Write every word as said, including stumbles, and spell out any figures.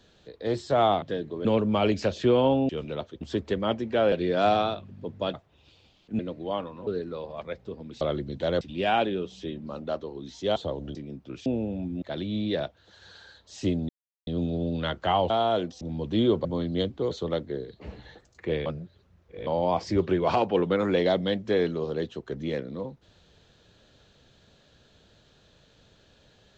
esa normalización de la sistemática de realidad por parte del cubano, ¿no? De los arrestos homicidios para limitar auxiliarios sin mandato judicial, sin intrusión, fiscalía, sin ninguna causa, sin un motivo para el movimiento, persona que, que eh, no ha sido privado, por lo menos legalmente, de los derechos que tiene, ¿no?